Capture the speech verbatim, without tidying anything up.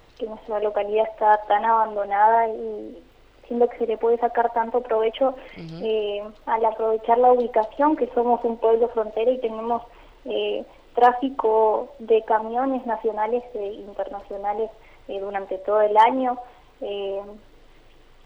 que nuestra localidad está tan abandonada y siento que se le puede sacar tanto provecho uh-huh. eh, al aprovechar la ubicación, que somos un pueblo frontera y tenemos eh, tráfico de camiones nacionales e internacionales eh, durante todo el año. Eh,